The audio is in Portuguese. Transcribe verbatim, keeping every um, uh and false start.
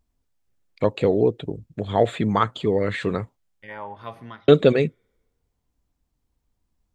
Qual que é o outro? O Ralph Macchio, eu acho, né? É o Ralph Eu Macchio. também.